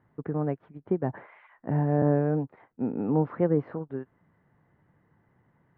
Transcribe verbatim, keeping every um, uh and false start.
développer mon activité, bah, euh, m'offrir des sources de